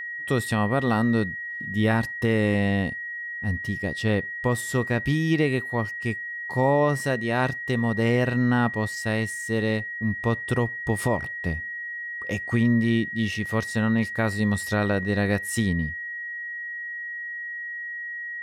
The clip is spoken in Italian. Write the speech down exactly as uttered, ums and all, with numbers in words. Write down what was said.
Stiamo parlando di arte antica, cioè posso capire che qualche cosa di arte moderna possa essere un po' troppo forte e quindi dici forse non è il caso di mostrarla a dei ragazzini.